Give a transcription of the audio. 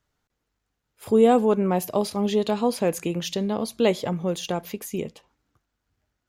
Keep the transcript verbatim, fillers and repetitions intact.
Früher wurden meist ausrangierte Haushaltsgegenstände aus Blech am Holzstab fixiert.